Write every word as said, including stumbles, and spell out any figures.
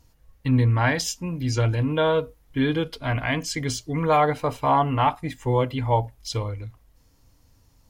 In den meisten dieser Länder bildet ein einziges Umlageverfahren nach wie vor die Hauptsäule.